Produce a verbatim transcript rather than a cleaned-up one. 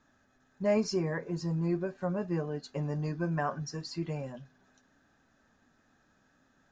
Nasir is a Nuba from a village in the Nuba Mountains of Sudan.